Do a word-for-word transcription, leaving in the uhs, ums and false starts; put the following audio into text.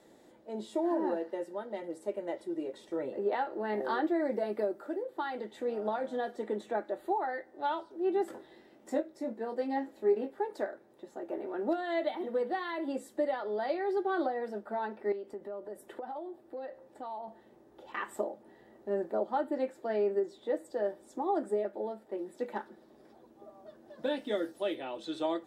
In Shorewood, there's one man who's taken that to the extreme. Yeah, when Andrei Rudenko couldn't find a tree large enough to construct a fort, well, he just took to building a three D printer, just like anyone would, and with that, he spit out layers upon layers of concrete to build this twelve-foot tall castle. As Bill Hudson explains, it's just a small example of things to come. Backyard playhouses are